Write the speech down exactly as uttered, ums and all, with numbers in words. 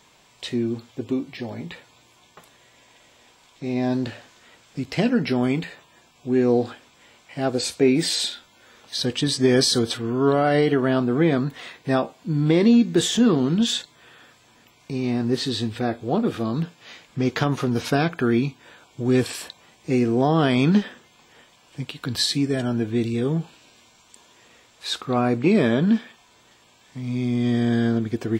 to the boot joint. And the tender joint will have a space such as this, so it's right around the rim. Now, many bassoons, and this is in fact one of them, may come from the factory with a line, I think you can see that on the video, scribed in, and let me get the